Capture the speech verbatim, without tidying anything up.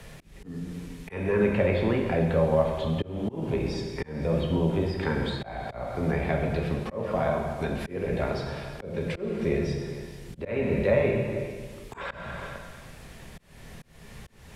And then occasionally I'd go off to do movies, and those movies kind of stack up, and they have a different profile than theater does. But the truth is, day to day,